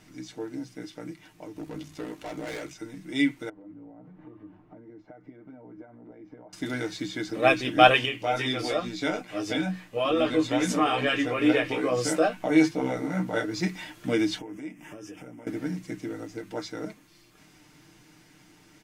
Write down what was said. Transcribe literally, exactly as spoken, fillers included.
छोडिदिनुहोस्, त्यसपालि अर्कोपालि त पालो आइहाल्छ नि, यही कुरा भन्नु उहाँले। अनि साथीहरू पनि अब जानुलाई चाहिँ अस्तिको सिचुएसन अब यस्तो भएपछि मैले छोडिदिएँ। मैले पनि त्यति बेला चाहिँ बसेर